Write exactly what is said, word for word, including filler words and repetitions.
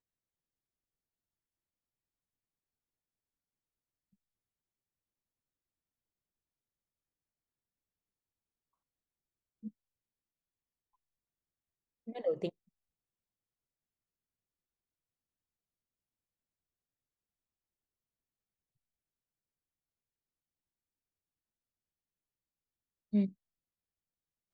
Nó nổi tiếng. Ừ.